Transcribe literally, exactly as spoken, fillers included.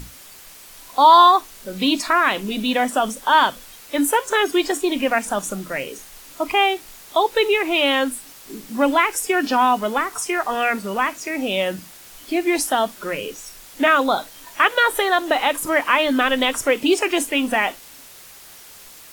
all the time. We beat ourselves up. And sometimes we just need to give ourselves some grace. Okay? Open your hands, relax your jaw, relax your arms, relax your hands. Give yourself grace. Now look, I'm not saying I'm the expert. I am not an expert. These are just things that